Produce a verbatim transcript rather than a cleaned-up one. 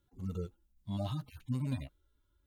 എന്നത് മഹാകൃഷ്ണനെയാണ്.